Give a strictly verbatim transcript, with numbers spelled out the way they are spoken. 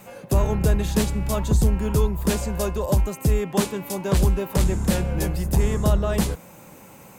Warum deine schlechten Punches ungelogen fressen? Weil du auch das Teebeuteln von der Runde von dem Pen nimmst. Die Themen allein